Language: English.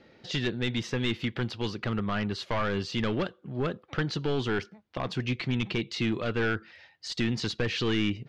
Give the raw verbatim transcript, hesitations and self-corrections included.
you to maybe send me a few principles that come to mind as far as, you know, what, what principles or thoughts would you communicate to other students, especially